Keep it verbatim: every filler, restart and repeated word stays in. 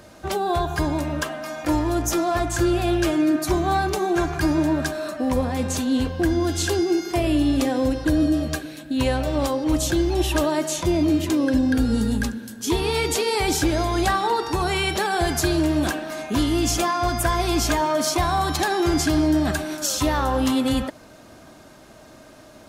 我不做奸人做奴仆，我既无情非有意，有无情说牵住你，姐姐休要退得进，一笑再笑笑成情，笑意里。